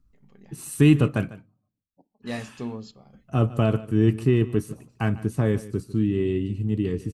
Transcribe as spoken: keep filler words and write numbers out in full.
tiempo ya. Sí, total. Ya estuvo suave. Aparte de que, pues, antes a esto estudié ingeniería de